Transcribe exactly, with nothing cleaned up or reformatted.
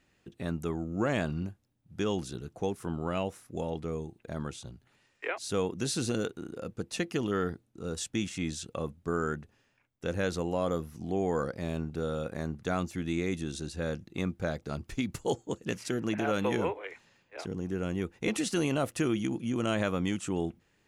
and the wren builds it, a quote from Ralph Waldo Emerson. Yep. So this is a, a particular uh, species of bird that has a lot of lore and uh, and down through the ages has had impact on people, and it certainly did Absolutely. on you. Yep. Certainly did on you. Interestingly enough, too, you you and I have a mutual